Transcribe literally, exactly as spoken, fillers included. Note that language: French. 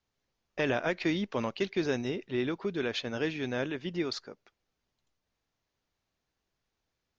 Elle a accueilli pendant quelques années les locaux de la chaîne régionale Vidéoscope.